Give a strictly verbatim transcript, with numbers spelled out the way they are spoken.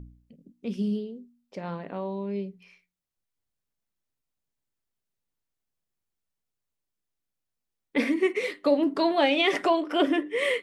Ý, trời ơi. Cũng cũng ấy nhá, cũng cứ